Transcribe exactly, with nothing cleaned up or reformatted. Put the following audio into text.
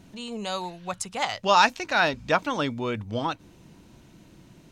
do you know what to get? Well, I think I definitely would want